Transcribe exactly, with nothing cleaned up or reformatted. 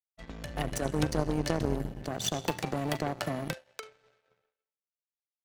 at w w w dot shaka cabana dot com.